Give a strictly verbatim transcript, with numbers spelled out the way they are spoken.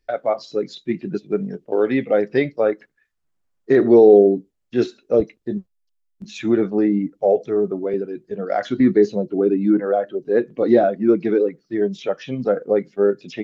at Bots to like speak to this within the authority, but I think like it will just like intuitively alter the way that it interacts with you based on like the way that you interact with it. But yeah, if you like give it like clear instructions, I, like for it to